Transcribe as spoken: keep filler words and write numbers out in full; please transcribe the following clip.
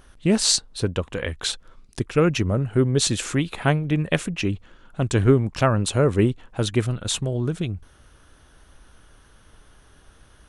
"Yes," said Doctor X, "the clergyman whom Missus Freak hanged in effigy, and to whom Clarence Hervey has given a small living."